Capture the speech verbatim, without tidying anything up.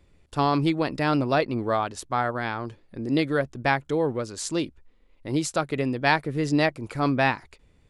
Tom, he went down the lightning rod to spy around, and the nigger at the back door was asleep, and he stuck it in the back of his neck and come back.